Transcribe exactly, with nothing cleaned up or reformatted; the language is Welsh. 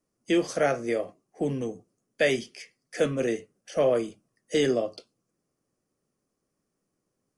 Uwchraddio, hwnnw, beic, Cymru, rhoi, aelod.